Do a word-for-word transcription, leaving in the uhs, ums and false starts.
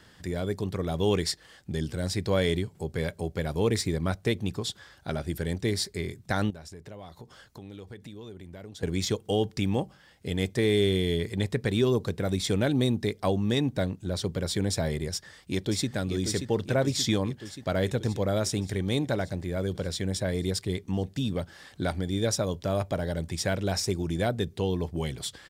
cantidad de controladores del tránsito aéreo, oper, operadores y demás técnicos a las diferentes eh, tandas de trabajo con el objetivo de brindar un servicio óptimo en este, en este periodo que tradicionalmente aumentan las operaciones aéreas. Y estoy citando, y estoy, dice, por tradición, para esta temporada se incrementa la cantidad de operaciones aéreas que motiva las medidas adoptadas para garantizar la seguridad de todos los vuelos.